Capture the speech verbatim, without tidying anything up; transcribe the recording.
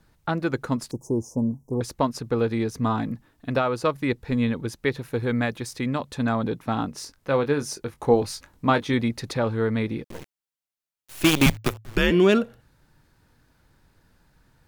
Under the Constitution, the responsibility is mine, and I was of the opinion it was better for Her Majesty not to know in advance, though it is, of course, my duty to tell her immediately. Philip Benwell